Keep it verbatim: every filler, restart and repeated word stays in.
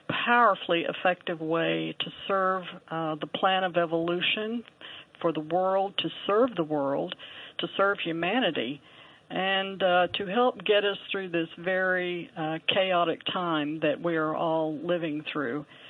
powerfully effective way to serve uh, the plan of evolution for the world, to serve the world, to serve humanity, and uh, to help get us through this very uh, chaotic time that we are all living through.